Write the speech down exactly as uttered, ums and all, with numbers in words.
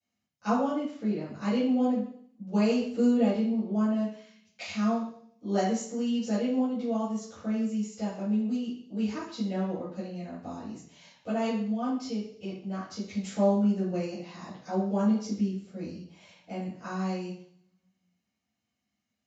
I wanted freedom. I didn't wanna weigh food, I didn't wanna count lettuce leaves, I didn't wanna do all this crazy stuff. I mean, we we have to know what we're putting in our bodies, but I wanted it not to control me the way it had. I wanted to be free, and I